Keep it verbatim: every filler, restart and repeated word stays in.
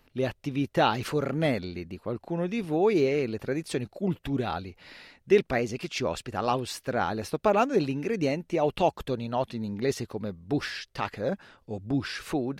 le attività, i fornelli di qualcuno di voi e le tradizioni culturali del paese che ci ospita, l'Australia. Sto parlando degli ingredienti autoctoni, noti in inglese come bush tucker o bush food,